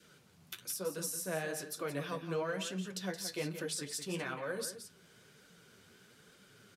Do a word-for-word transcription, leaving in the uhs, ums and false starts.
So this says it's going to help nourish and protect skin for sixteen hours.